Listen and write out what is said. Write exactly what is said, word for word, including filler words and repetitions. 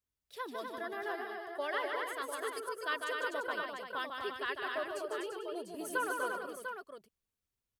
ଶିକ୍ଷା ମନ୍ତ୍ରଣାଳୟ କଳା ଏବଂ ସାଂସ୍କୃତିକ କାର୍ଯ୍ୟକ୍ରମ ପାଇଁ ପାଣ୍ଠି କାଟ କରୁଛି ବୋଲି ମୁଁ ଭୀଷଣ କ୍ରୋଧିତ।